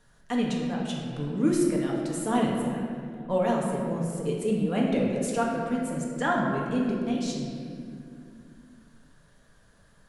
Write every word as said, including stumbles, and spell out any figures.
An interruption brusque enough to silence her, or else it was its innuendo that struck the princess dumb with indignation.